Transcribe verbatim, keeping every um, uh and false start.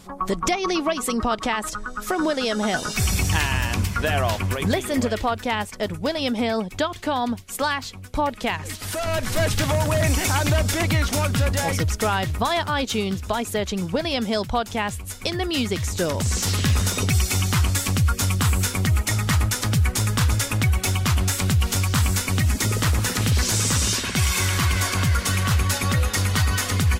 the daily racing podcast from William Hill. And they're off. Listen to the podcast at williamhill.com slash podcast. Third festival win and the biggest one today. Or subscribe via iTunes by searching William Hill Podcasts in the music store.